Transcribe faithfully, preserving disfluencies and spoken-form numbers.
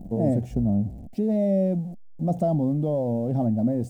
το sectional. Και ήμασταν από τον το είχαμε καμές